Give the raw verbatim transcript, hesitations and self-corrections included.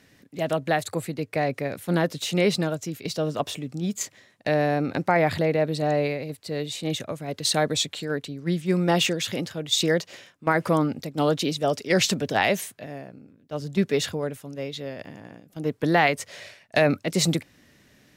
Ja, dat blijft koffiedik kijken. Vanuit het Chinese narratief is dat het absoluut niet. Um, een paar jaar geleden hebben zij, heeft de Chinese overheid de Cybersecurity Review Measures geïntroduceerd. Micron Technology is wel het eerste bedrijf um, dat het dupe is geworden van, deze, uh, van dit beleid. Um, het is natuurlijk